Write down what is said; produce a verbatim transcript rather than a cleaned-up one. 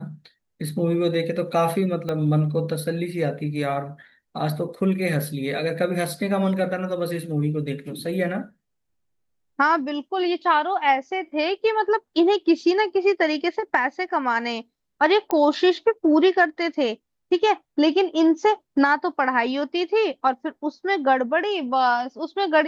इस मूवी को देखे तो काफी मतलब मन को तसल्ली सी आती कि यार आज तो खुल के हंस लिए। अगर कभी हंसने का मन करता है ना तो बस इस मूवी को देख लो, सही है ना। हाँ बिल्कुल, ये चारों ऐसे थे कि मतलब इन्हें किसी ना किसी तरीके से पैसे कमाने, और ये कोशिश भी पूरी करते थे। ठीक है, लेकिन इनसे ना तो पढ़ाई होती थी, और फिर उसमें गड़बड़ी, बस उसमें गड़